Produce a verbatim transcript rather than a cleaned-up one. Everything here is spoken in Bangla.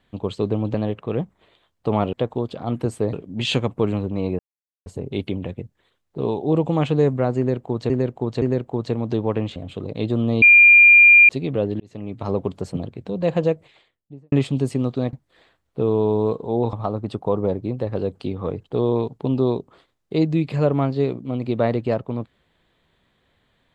করছে ওদের মধ্যে নারেট করে, তোমার একটা কোচ আনতেছে, বিশ্বকাপ পর্যন্ত নিয়ে গেছে এই টিমটাকে। তো ওরকম আসলে ব্রাজিলের কোচের কোচের কোচের মধ্যে পটেনশিয়াল আসলে, এই জন্যই হচ্ছে কি ব্রাজিল রিসেন্টলি ভালো করতেছেন আর কি। তো দেখা যাক, রিসেন্টলি শুনতেছি নতুন এক, তো ও ভালো কিছু করবে আর কি, দেখা যাক কি হয়। তো বন্ধু, এই দুই খেলার মাঝে মানে কি বাইরে কি আর কোনো